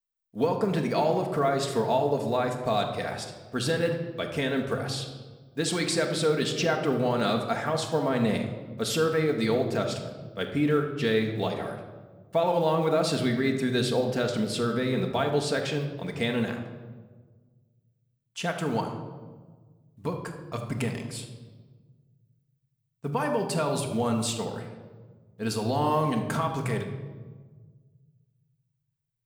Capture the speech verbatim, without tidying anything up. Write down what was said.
Welcome to the All of Christ for All of Life podcast, presented by Canon Press. This week's episode is chapter one of A House for My Name, a survey of the Old Testament by Peter J. Leithart. Follow along with us as we read through this Old Testament survey in the Bible section on the Canon app. Chapter one, Book of Beginnings. The Bible tells one story. It is a long and complicated